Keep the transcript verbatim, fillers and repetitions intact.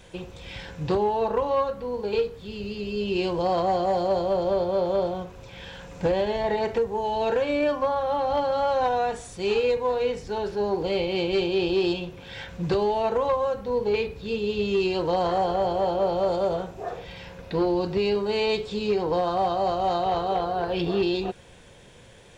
До роду летіла, перетворила сивой зозулей, до роду летіла, туди летіла.